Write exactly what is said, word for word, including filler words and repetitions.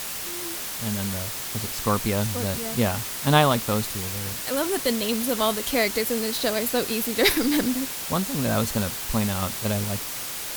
And then the, was it Scorpia? Scorpia. That, yeah. And I like those two. They're, I love that the names of all the characters in this show are so easy to remember. One thing that I was going to point out that I like